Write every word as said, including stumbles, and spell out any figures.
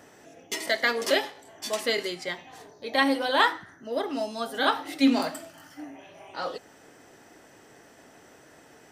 सेटा गोटे बसई देचे यहाँ हो गला मोर मोमोज रो स्टीमर। आ